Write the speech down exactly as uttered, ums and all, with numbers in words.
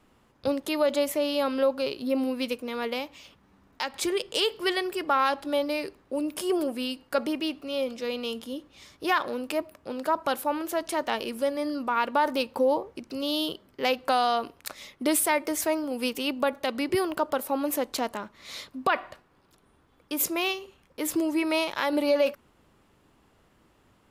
उनकी वजह से ही हम लोग ये मूवी देखने वाले हैं। एक्चुअली एक विलन के बाद मैंने उनकी मूवी कभी भी इतनी एंजॉय नहीं की। या उनके उनका परफॉर्मेंस अच्छा था, इवन इन बार बार देखो इतनी लाइक डिससेटिस्फाइंग मूवी थी, बट तभी भी उनका परफॉर्मेंस अच्छा था। बट इसमें इस मूवी में आई एम रियली